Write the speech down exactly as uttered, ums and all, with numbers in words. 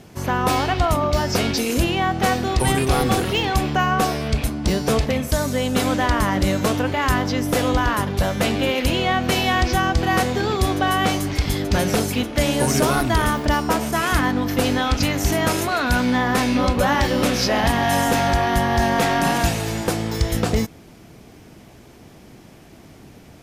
Essa hora boa, a gente ri até do vento no quintal. Eu tô pensando em me mudar, eu vou trocar de celular. Também queria viajar pra Dubai, mas o que tenho só dá pra passar no final de semana no Guarujá.